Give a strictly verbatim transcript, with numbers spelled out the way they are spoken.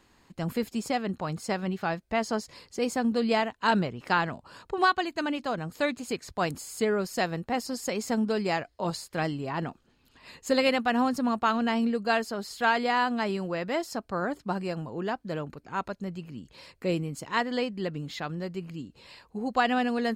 ng fifty-seven point seven five pesos sa isang dolyar Amerikano. Pumapalit naman ito ng thirty-six point zero seven pesos sa isang dolyar Australiano. Sa lagay ng panahon sa mga pangunahing lugar sa Australia, ngayong Huwebes sa Perth, bahagyang maulap, dalawampu't apat na degree. Gayun din sa Adelaide, labing siyam na degree. Huhupa naman ng ulan